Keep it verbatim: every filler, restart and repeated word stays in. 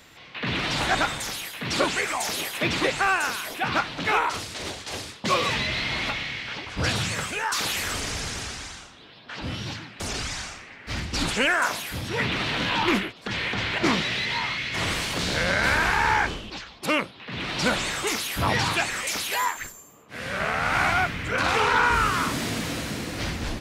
Take this!